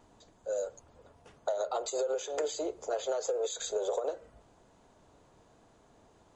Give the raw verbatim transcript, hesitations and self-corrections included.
ኣንቲ ዘሎ ሽግር ሲ ናሽናል ሰርቪስ ስለ ዝኾነ